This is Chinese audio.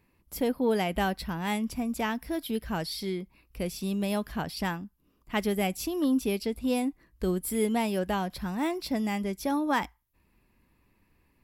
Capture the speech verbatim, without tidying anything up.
翠户来到长安参加科举考试，可惜没有考上。他就在清明节这天独自漫游到长安城南的郊外。